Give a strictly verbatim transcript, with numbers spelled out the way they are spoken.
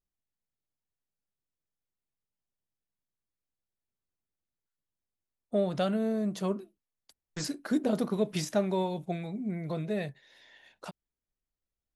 어, 나는 저, 그, 나도 그거 비슷한 거 본 건데,